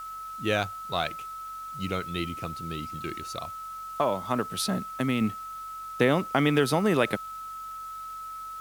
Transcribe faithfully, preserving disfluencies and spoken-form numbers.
yeah, like, you don't need to come to me. You can do it yourself. Oh, one hundred percent. I mean, they don't, I mean, there's only like a